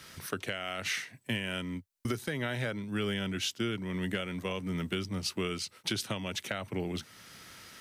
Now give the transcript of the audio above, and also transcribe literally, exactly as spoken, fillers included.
for cash. And the thing I hadn't really understood when we got involved in the business was just how much capital was